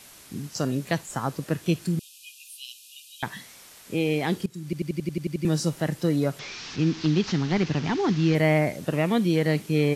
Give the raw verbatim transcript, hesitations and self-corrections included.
sono incazzato perché tu e anche tu mi ho sofferto io. In, invece magari proviamo a dire proviamo a dire che